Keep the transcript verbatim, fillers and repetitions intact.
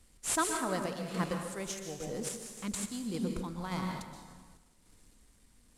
Some, however, inhabit fresh waters and few live upon land.